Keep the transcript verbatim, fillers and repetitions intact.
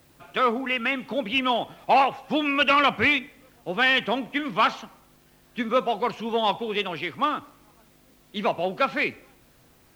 Ou les mêmes compliments. Oh, fous-me dans la paix. Au vingt ans que tu me fasses. Tu me veux pas encore souvent à causer dans les chemins. Il va pas au café.